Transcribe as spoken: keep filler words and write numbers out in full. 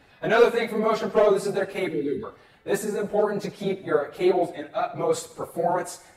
Another thing from Motion Pro, this is their cable looper. This is important to keep your cables in utmost performance.